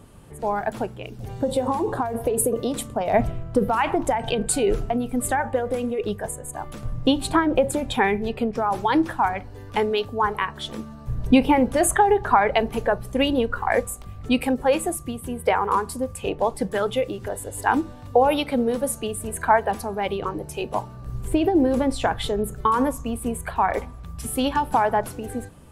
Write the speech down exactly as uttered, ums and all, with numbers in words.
for a quick game. Put your home card facing each player, divide the deck in two, and you can start building your ecosystem. Each time it's your turn, you can draw one card and make one action. You can discard a card and pick up three new cards. You can place a species down onto the table to build your ecosystem, or you can move a species card that's already on the table. See the move instructions on the species card to see how far that species